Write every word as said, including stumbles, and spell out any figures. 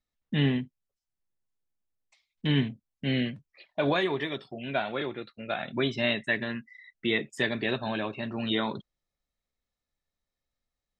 嗯嗯嗯，哎，我也有这个同感，我也有这个同感。我以前也在跟别在跟别的朋友聊天中也有